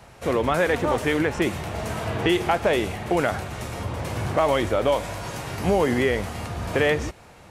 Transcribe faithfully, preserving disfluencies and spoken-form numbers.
Lo más derecho dos. posible, sí. Y hasta ahí. Una. Vamos, Isa. Dos. Muy bien. Tres.